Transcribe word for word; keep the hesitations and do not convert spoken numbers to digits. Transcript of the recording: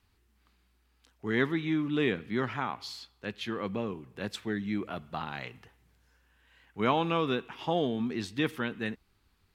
Wherever you live, your house, that's your abode. That's where you abide. We all know that home is different than